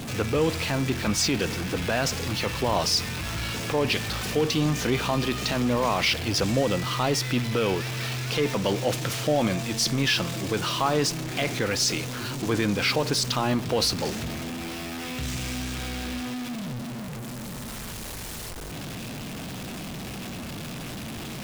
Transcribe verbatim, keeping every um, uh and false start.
The boat can be considered the best in her class. Project fourteen three ten Mirage is a modern high-speed boat capable of performing its mission with highest accuracy within the shortest time possible.